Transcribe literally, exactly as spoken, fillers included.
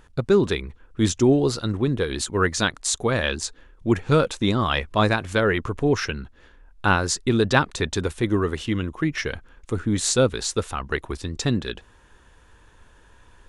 A building whose doors and windows were exact squares would hurt the eye by that very proportion, as ill-adapted to the figure of a human creature for whose service the fabric was intended.